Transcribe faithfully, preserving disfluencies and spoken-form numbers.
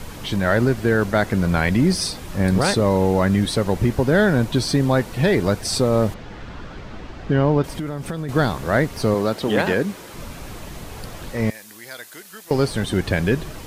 there. I lived there back in the nineties, and right. so I knew several people there, and it just seemed like, hey, let's, uh, you know, let's do it on friendly ground, right? So that's what yeah. we did. And we had a good group of listeners who attended.